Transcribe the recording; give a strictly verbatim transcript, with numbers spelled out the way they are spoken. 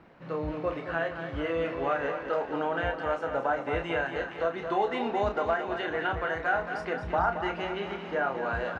तो उनको दिखाया कि ये हुआ है, तो उन्होंने थोड़ा सा दवाई दे दिया है। तो अभी दो दिन वो दवाई मुझे लेना पड़ेगा, उसके बाद देखेंगे कि क्या हुआ है।